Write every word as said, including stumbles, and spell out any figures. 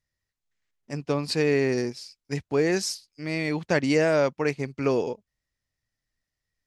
Entonces, después me gustaría, por ejemplo,